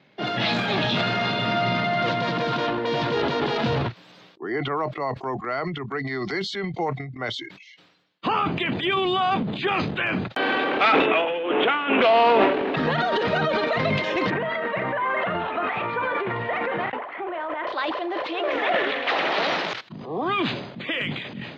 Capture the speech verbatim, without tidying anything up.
We interrupt our program to bring you this important message. Honk if you love justice! Uh-oh, Django! Well, that's life in the pig city. Roof pig!